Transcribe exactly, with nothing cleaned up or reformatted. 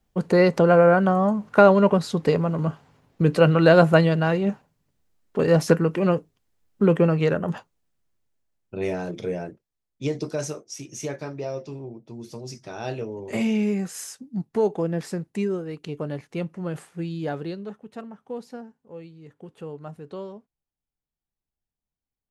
Ustedes, esto, bla, bla, bla, no. Cada uno con su tema nomás. Mientras no le hagas daño a nadie, puede hacer lo que uno, lo que uno quiera nomás. Real, real. Y en tu caso, ¿sí, sí ha cambiado tu, tu gusto musical o...? Es un poco en el sentido de que con el tiempo me fui abriendo a escuchar más cosas. Hoy escucho más de todo.